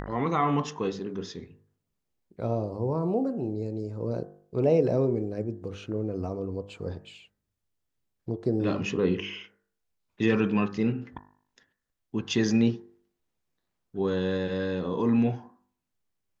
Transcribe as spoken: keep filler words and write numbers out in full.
هو عامة عمل ماتش كويس إيريك جارسيا. اه هو عموما يعني هو قليل قوي من لعيبة برشلونة اللي عملوا ماتش وحش. لا ممكن. مش قليل. جيرارد مارتين وتشيزني وأولمو